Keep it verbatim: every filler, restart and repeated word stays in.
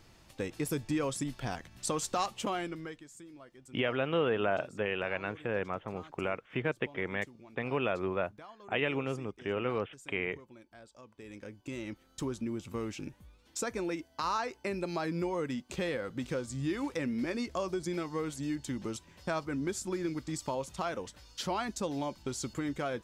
It's a D L C pack. So stop trying to make it seem like it's a... Y hablando de la, de la ganancia de masa muscular, fíjate que me tengo la duda. Hay algunos nutriólogos que... Secondly, I and the minority care because you and many other Xenoverse YouTubers have been misleading with these false titles, trying to lump the Supreme Kai